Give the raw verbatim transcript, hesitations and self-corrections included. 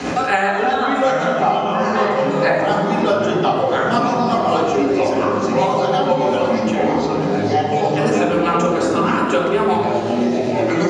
Tranquillo agitato, tranquillo agitato, ma non una voce in zona, si cosa che abbiamo della Vincenzo. Adesso per un altro personaggio abbiamo